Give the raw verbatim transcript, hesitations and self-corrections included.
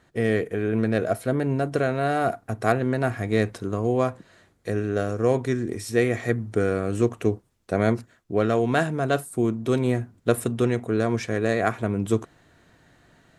إيه، من الافلام النادرة إن انا اتعلم منها حاجات، اللي هو الراجل ازاي يحب زوجته. تمام. ولو مهما لف الدنيا لف الدنيا كلها مش هيلاقي احلى من زوجته.